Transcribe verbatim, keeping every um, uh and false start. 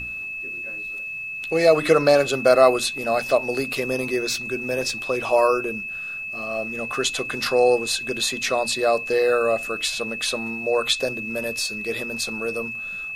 give the guys a... Well, yeah, we could have managed them better. I was, you know, I thought Malik came in and gave us some good minutes and played hard, and um, you know, Chris took control. It was good to see Chauncey out there uh, for some some more extended minutes and get him in some rhythm.